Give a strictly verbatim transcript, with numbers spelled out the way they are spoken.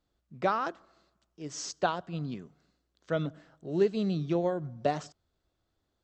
God is stopping you from living your best